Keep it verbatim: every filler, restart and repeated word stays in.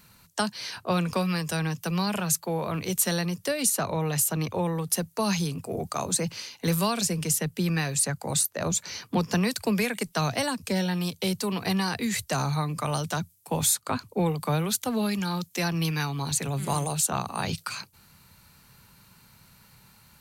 on kommentoinut, että marraskuu on itselleni töissä ollessani ollut se pahin kuukausi. Eli varsinkin se pimeys ja kosteus. Mutta nyt kun Birgitta on eläkkeellä, niin ei tunnu enää yhtään hankalalta, koska ulkoilusta voi nauttia nimenomaan silloin valoisaa aikaa.